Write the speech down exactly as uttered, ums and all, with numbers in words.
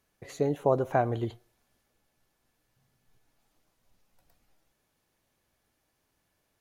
Exchange for the family.